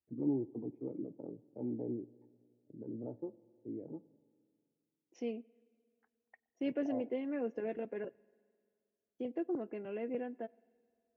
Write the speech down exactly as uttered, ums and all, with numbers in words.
Siempre me gustó mucho verlo otra vez. El del, el del brazo de hierro. Sí, sí, pues a mí Ah, también me gustó verlo, pero siento como que no le dieron tan